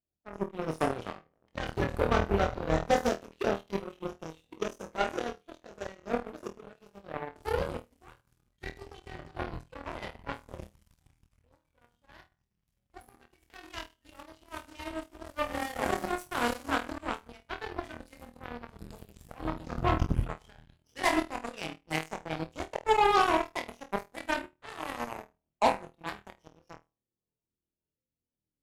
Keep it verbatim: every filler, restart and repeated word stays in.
Bardzo zależało. Ja tylko makulaturę, gazety, książki różne też. Jestem bardzo przeszkadzają, po prostu to się zależało.